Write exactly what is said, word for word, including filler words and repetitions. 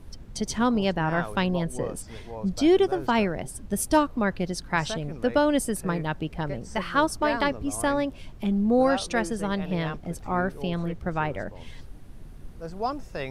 to tell me about our finances. Due to the virus, the stock market is crashing, the bonuses might not be coming, the house might not be selling, and more stress is on him as our family provider. There's one thing